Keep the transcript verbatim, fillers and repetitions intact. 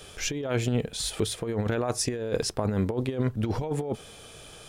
przyjaźń, sw- swoją relację z Panem Bogiem duchowo.